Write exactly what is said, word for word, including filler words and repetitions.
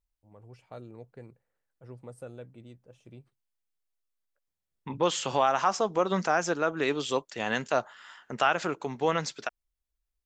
وملهوش حل، ممكن اشوف مثلا لاب جديد اشتريه. بص، هو على حسب برضو انت عايز اللاب لايه بالظبط. يعني انت انت عارف الكومبوننتس